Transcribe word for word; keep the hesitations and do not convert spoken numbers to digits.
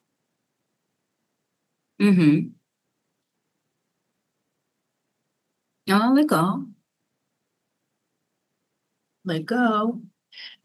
Uhum. Ah, legal, legal.